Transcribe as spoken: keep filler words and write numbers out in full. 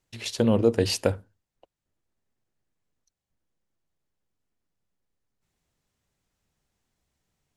Çıkışcan orada da işte.